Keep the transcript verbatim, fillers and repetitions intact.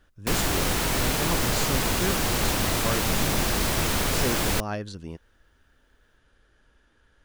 This work has now been so fearful to be part of the universe, save the lives of the